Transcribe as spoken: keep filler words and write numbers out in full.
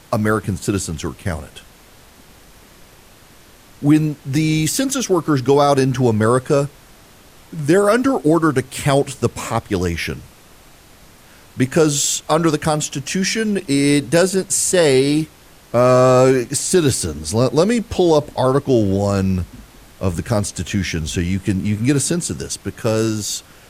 American citizens are counted. When the census workers go out into America, they're under order to count the population. Because under the Constitution, it doesn't say uh, citizens. Let, let me pull up Article one of the Constitution so you can you can get a sense of this, because